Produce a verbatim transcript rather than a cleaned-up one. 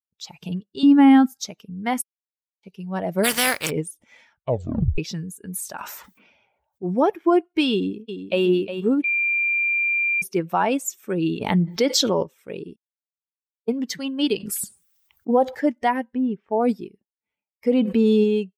checking emails, checking messages, checking whatever there is of notifications and stuff. What would be a, a routine device-free and digital-free in between meetings? What could that be for you? Could it be